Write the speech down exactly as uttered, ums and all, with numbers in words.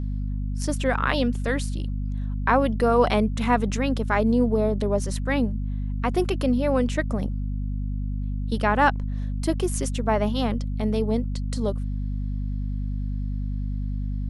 "Sister, I am thirsty. I would go and have a drink if I knew where there was a spring. I think I can hear one trickling." He got up, took his sister by the hand, and they went to look.